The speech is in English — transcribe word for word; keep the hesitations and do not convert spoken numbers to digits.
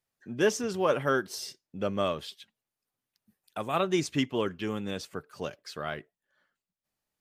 This is what hurts the most. A lot of these people are doing this for clicks, right?